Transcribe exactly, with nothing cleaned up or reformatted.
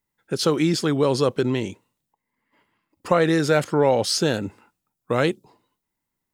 that so easily wells up in me. Pride is, after all, sin, right?